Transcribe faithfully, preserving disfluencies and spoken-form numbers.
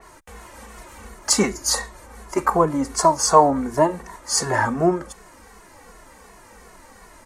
D tidet, tikwal yettaḍsa umdan s lehmum.